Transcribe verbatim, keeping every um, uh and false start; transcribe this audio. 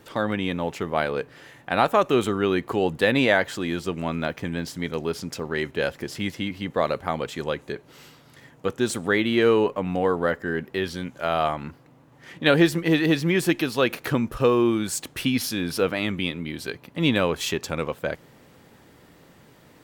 Harmony and Ultraviolet. And I thought those were really cool. Denny actually is the one that convinced me to listen to Rave Death, because he, he he brought up how much he liked it. But this Radio Amor record isn't, um, you know, his, his his music is like composed pieces of ambient music, and you know, a shit ton of effect.